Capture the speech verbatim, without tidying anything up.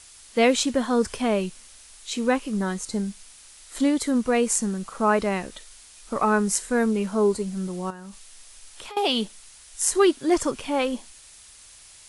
There she beheld Kay. She recognized him, flew to embrace him, and cried out, her arms firmly holding him the while, "Kay! Sweet little Kay!"